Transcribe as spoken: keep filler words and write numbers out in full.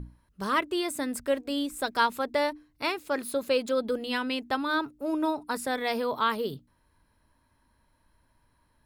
भारतीय संस्कृती, सक़ाफ़त ऐं फ़लसुफ़े जो दुनिया में तमामु ऊन्हो असरु रहियो आहे।